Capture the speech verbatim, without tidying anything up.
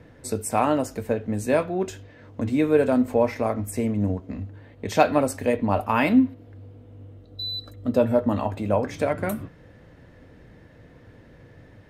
Zahlen, das gefällt mir sehr gut. Und hier würde er dann vorschlagen zehn Minuten. Jetzt schalten wir das Gerät mal ein. Und dann hört man auch die Lautstärke.